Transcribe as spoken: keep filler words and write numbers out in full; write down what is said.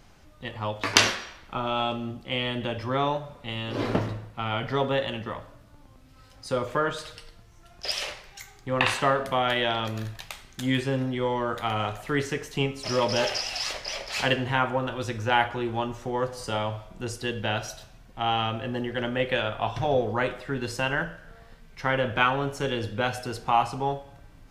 it helps. Um, and a drill, and uh, a drill bit, and a drill. So first, you want to start by um, using your uh, three sixteenths drill bit. I didn't have one that was exactly one fourth, so this did best. Um, and then you're going to make a, a hole right through the center. Try to balance it as best as possible.